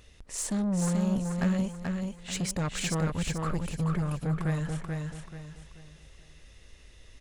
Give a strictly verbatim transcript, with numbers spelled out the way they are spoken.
Some way, I, I, she stopped short with a quick, inaudible breath.